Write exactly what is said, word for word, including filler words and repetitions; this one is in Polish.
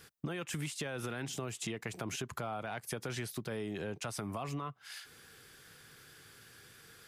No i oczywiście zręczność i jakaś tam szybka reakcja też jest tutaj czasem ważna.